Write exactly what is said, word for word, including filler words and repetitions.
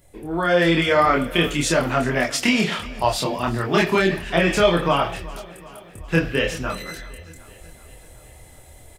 Radeon fifty-seven hundred X T, also under liquid, and it's overclocked to this number.